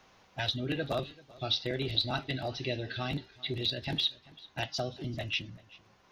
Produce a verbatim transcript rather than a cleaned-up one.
As noted above, posterity has not been altogether kind to his attempts at self-invention.